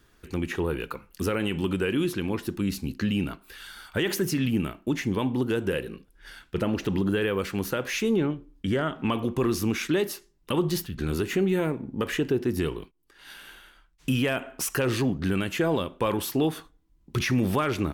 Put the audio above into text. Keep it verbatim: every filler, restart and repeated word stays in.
человека. Заранее благодарю, если можете пояснить. Лина. А я, кстати, Лина, очень вам благодарен. Потому что благодаря вашему сообщению я могу поразмышлять, а вот действительно, зачем я вообще-то это делаю? И я скажу для начала пару слов, почему важно